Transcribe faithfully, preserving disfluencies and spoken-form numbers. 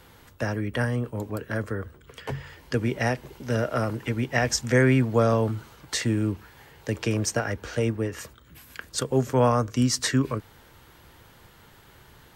battery dying or whatever. The react the um it reacts very well to the games that I play with. So overall, these two are